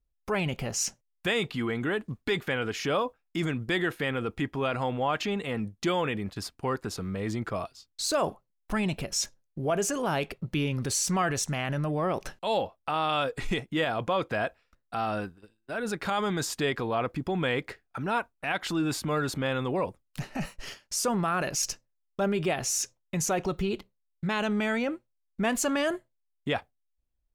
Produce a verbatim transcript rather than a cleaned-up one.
Brainicus. Thank you, Ingrid. Big fan of the show. Even bigger fan of the people at home watching and donating to support this amazing cause. So, Brainicus, what is it like being the smartest man in the world? Oh, uh, yeah, about that. Uh, that is a common mistake a lot of people make. I'm not actually the smartest man in the world. So modest. Let me guess. Encyclopedia? Madam Merriam? Mensa Man? Yeah.